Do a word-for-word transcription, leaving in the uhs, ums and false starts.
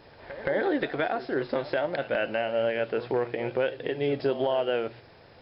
Apparently the capacitors don't sound that bad now that I got this working, but it needs a lot of